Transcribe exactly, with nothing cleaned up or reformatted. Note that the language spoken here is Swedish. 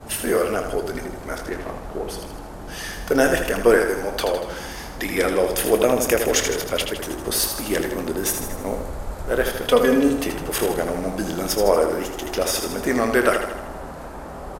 Jag gör den här podden ihop med Stefan Paulsson. Den här veckan började vi med att ta del av två danska forskares perspektiv på spel i undervisningen. Och därefter tar vi en ny titt på frågan om mobilens vara eller icke i klassrummet innan det är dags